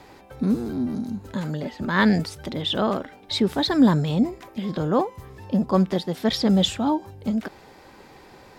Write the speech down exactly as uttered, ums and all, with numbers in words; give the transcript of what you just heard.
Mm, amb les mans, tresor. Si ho fas amb la ment, el dolor, en comptes de fer-se més suau, encara